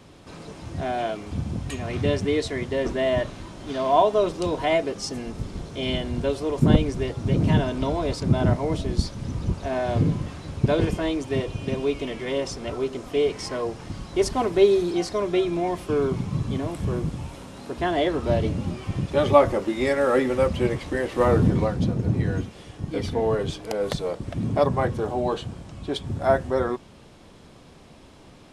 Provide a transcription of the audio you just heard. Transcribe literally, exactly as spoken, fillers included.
um, you know, he does this or he does that. You know, all those little habits and and those little things that, that kind of annoy us about our horses, um, those are things that, that we can address and that we can fix. So it's going to be it's going to be more for you know for for kind of everybody. Sounds like a beginner or even up to an experienced rider could learn something here as, yes, as far as as uh, how to make their horse just act better.